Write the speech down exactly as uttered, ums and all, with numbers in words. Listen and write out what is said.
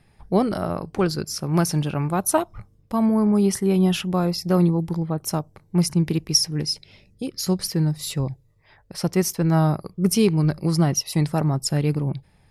Он пользуется мессенджером WhatsApp, по-моему, если я не ошибаюсь. Да, у него был WhatsApp, мы с ним переписывались. И, собственно, все. Соответственно, где ему узнать всю информацию о Регру?